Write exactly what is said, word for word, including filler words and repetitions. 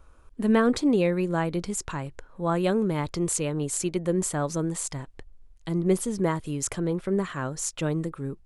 The mountaineer relighted his pipe, while young Matt and Sammy seated themselves on the step, and Missus Matthews, coming from the house, joined the group.